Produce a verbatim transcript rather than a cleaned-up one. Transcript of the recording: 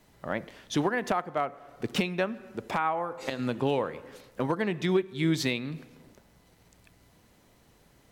All right? So we're going to talk about the kingdom, the power, and the glory. And we're going to do it using